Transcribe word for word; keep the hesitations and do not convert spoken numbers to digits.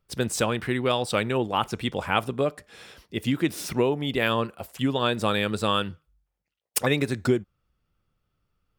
It's been selling pretty well, so I know lots of people have the book. If you could throw me down a few lines on Amazon, I think it's a good